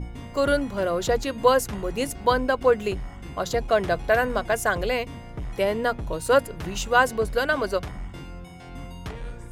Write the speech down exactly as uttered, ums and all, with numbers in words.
करून भरवंशाची बस मदींच बंद पडली अशें कंडक्टरान म्हाका सांगलें तेन्ना कसोच विश्वास बसलो ना म्हजो.